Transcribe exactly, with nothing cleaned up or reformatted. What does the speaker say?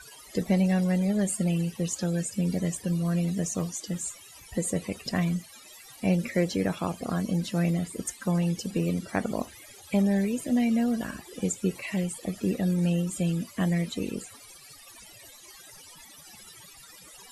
depending on when you're listening. If you're still listening to this the morning of the solstice Pacific time, I encourage you to hop on and join us. It's going to be incredible. And the reason I know that is because of the amazing energies